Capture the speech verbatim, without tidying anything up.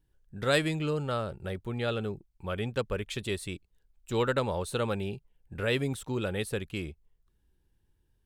డ్రైవింగ్లో నా నైపుణ్యాలను మరింత పరీక్ష చేసి, చూడటం అవసరమని డ్రైవింగ్ స్కూల్ అనేసరికి.